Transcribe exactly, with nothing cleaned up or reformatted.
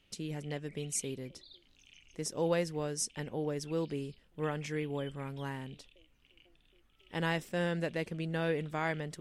has never been ceded. This always was and always will be Wurundjeri Woiwurrung land. And I affirm that there can be no environmental